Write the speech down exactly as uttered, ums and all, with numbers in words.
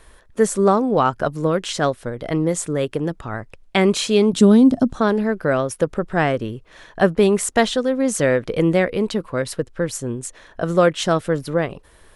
this long walk of Lord Shelford and Miss Lake in the park, and she enjoined upon her girls the propriety of being specially reserved in their intercourse with persons of Lord Shelford's rank.